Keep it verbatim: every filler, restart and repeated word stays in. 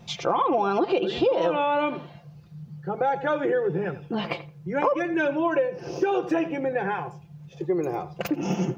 Strong one. Look at you. On him. Come back over here with him. Look. You ain't oh. getting no more than. Don't take him in the house. Stick him in the house.